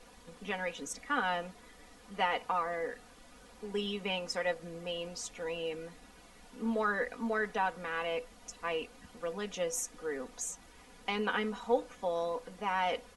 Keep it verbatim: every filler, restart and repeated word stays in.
generations to come that are leaving sort of mainstream, more more dogmatic type religious groups. And I'm hopeful that